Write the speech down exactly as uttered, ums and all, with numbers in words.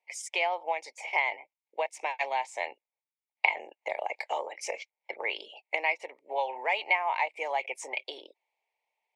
scale of one to ten, what's my lesson? And they're like, oh, it's a three. And I said, well, right now I feel like it's an eight.